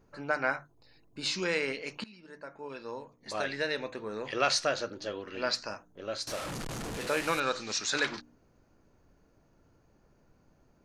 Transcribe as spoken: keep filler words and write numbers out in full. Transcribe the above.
dana, pisue ekilibretako edo, estabilitate emoteko edo. Elasta esaten txagurri. Elasta. Elasta. Eta hori non eroten duzu, zelekut.